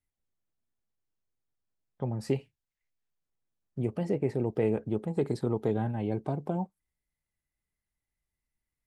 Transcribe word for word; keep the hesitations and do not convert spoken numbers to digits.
¿Cómo así? Yo pensé que se lo pega, yo pensé que se lo pegaban ahí al párpado.